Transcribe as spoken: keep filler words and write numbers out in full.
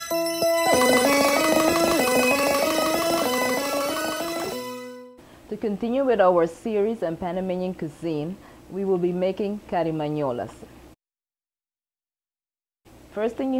To continue with our series on Panamanian cuisine, we will be making carimañolas. First thing you